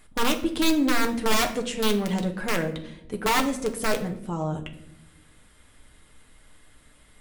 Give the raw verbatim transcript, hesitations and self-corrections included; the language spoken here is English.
When it became known throughout the train what had occurred, the greatest excitement followed.